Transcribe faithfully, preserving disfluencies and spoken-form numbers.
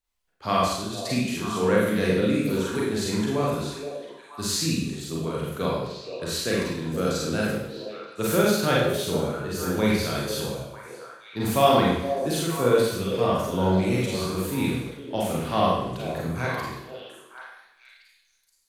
Pastors, teachers, or everyday believers witnessing to others. The seed is the word of God, as stated in verse eleven. The first type of soil is the wayside soil. In farming, this refers to the path along the edges of a field, often hardened and compacted.